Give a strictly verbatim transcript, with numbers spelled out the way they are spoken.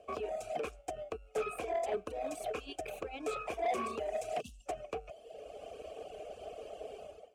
I don't speak French.